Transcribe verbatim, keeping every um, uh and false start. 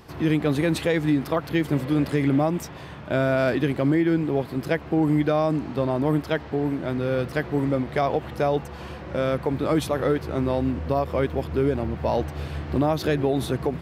Iedereen kan zich inschrijven die een tractor heeft en voldoet aan het reglement. Uh, iedereen kan meedoen, er wordt een trekpoging gedaan, daarna nog een trekpoging en de trekpoging bij elkaar opgeteld. Uh, komt een uitslag uit en dan daaruit wordt de winnaar bepaald. Daarnaast rijdt bij ons de